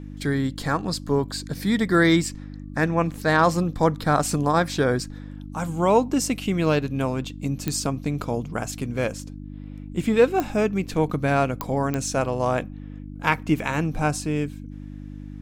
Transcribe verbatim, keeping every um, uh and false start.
countless books, a few degrees, and one thousand podcasts and live shows, I've rolled this accumulated knowledge into something called Rask Invest. If you've ever heard me talk about a core and a satellite, active and passive,